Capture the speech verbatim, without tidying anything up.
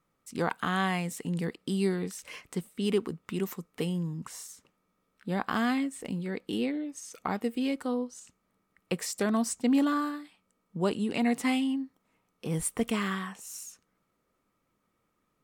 your eyes and your ears to feed it with beautiful things. Your eyes and your ears are the vehicles. External stimuli, what you entertain, is the gas.